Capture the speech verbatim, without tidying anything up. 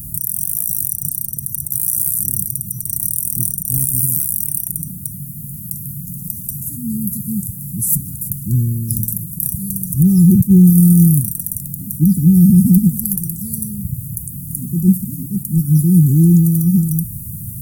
好啊，好攰啦，點頂啊？一定一硬頂就斷㗎嘛〜